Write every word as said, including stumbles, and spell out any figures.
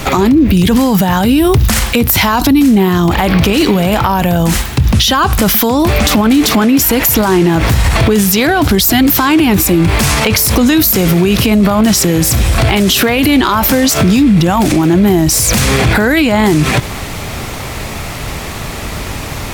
Unbeatable value? It's happening now at Gateway Auto. Shop the full twenty twenty-six lineup with zero percent financing, exclusive weekend bonuses, and trade-in offers you don't want to miss. Hurry in.